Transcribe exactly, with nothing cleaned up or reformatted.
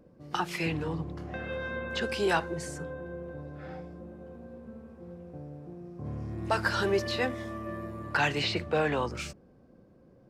Aferin oğlum. Çok iyi yapmışsın. Bak Hamitciğim, kardeşlik böyle olur.